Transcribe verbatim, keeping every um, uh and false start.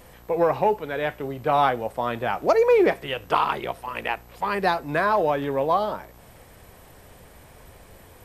But we're hoping that after we die, we'll find out. What do you mean after you die, you'll find out? Find out now while you're alive.